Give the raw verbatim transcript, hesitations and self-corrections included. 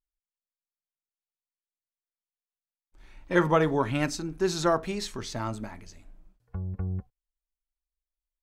Hey everybody, we're Hanson. This is our piece for Sounds Magazine.